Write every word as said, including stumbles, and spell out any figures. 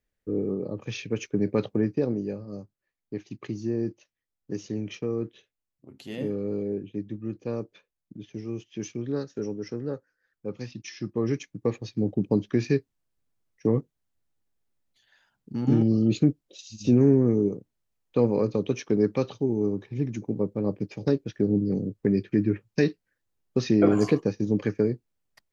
Euh, après, je sais pas, tu connais pas trop les termes, mais il y a les flip reset, les slingshot, Ok. euh, les double tap, de ce genre, ce choses-là, ce genre de choses-là. Après, si tu joues pas au jeu, tu peux pas forcément comprendre ce que c'est, tu vois. Hmm. Hum, sinon, sinon, euh, attends, attends, toi, tu connais pas trop euh, Griffith, du coup, on va parler un peu de Fortnite parce qu'on on connaît tous les deux Fortnite. Toi, c'est Ah, lequel vas-y. ta saison préférée?